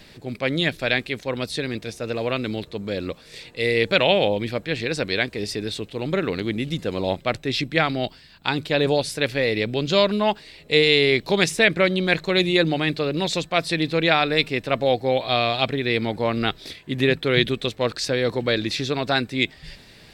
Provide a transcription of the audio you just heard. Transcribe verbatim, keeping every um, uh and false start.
compagnia e fare anche informazione mentre state lavorando è molto bello, eh, però mi fa piacere sapere anche che siete sotto l'ombrellone, quindi ditemelo, partecipiamo anche alle vostre ferie. Buongiorno, e come sempre ogni mercoledì è il momento del nostro spazio editoriale che tra poco uh, apriremo con il direttore di Tutto Sport Xavier Cobelli. Ci sono tanti